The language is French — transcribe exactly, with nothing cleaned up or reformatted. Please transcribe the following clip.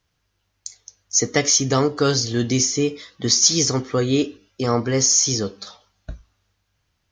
Cet accident cause le décès de six employés et en blesse six autres.